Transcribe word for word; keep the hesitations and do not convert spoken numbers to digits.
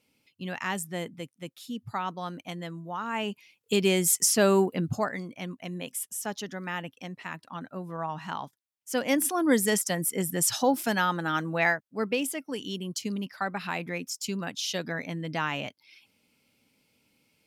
you know, as the the the key problem, and then why it is so important and, and makes such a dramatic impact on overall health. So insulin resistance is this whole phenomenon where we're basically eating too many carbohydrates, too much sugar in the diet.